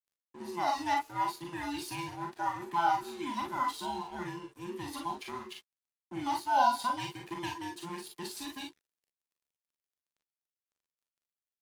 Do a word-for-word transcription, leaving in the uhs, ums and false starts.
From that first releasing work on God's universal or invisible church, we must also make a commitment to a specific